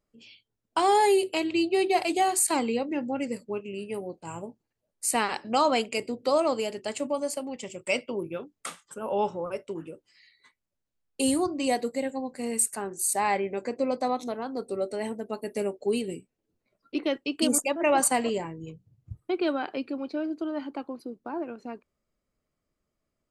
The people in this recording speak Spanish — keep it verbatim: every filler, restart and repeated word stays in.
Ay, el niño ya, ella salió, mi amor, y dejó el niño botado. O sea, no ven que tú todos los días te estás chupando ese muchacho, que es tuyo. Ojo, es tuyo. Y un día tú quieres como que descansar y no es que tú lo estás abandonando, tú lo estás dejando para que te lo cuide. Y que, y que Y muchas siempre va a veces, salir alguien. y que va, y que muchas veces tú lo dejas estar con sus padres, o sea,